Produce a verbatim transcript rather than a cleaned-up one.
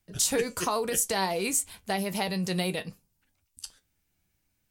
two coldest days they have had in Dunedin.